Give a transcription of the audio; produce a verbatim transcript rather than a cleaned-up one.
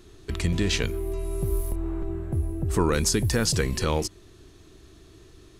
condition. Forensic testing tells